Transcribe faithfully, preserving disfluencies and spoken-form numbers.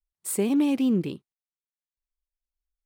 生命倫理。